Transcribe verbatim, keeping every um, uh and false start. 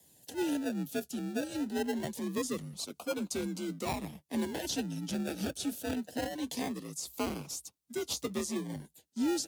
three hundred fifty million global monthly visitors, according to Indeed data, and a matching engine that helps you find quality candidates fast. Ditch the busy work. Use